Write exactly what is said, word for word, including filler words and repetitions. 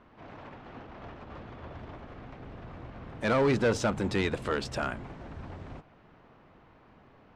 It always does something to you the first time.